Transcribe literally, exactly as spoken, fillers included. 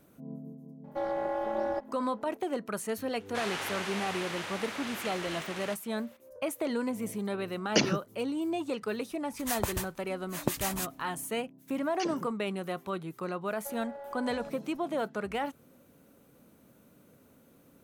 Como parte del proceso electoral extraordinario del Poder Judicial de la Federación, este lunes diecinueve de mayo, el I N E y el Colegio Nacional del Notariado Mexicano, A C, firmaron un convenio de apoyo y colaboración con el objetivo de otorgar